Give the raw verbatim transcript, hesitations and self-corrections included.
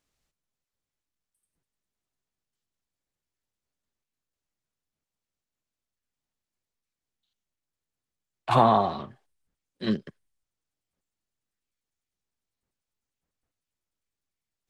啊，嗯